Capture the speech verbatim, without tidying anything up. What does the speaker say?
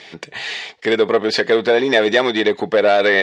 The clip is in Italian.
Credo proprio sia caduta la linea, vediamo di recuperare